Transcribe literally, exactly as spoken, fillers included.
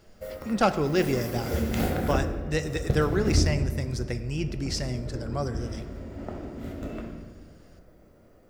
You can talk to Olivia about it, but they, they're really saying the things that they need to be saying to their mother that they